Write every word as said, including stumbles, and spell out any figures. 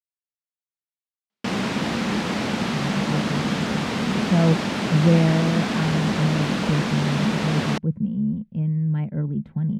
So where I ended up taking a relationship with me in my early twenties.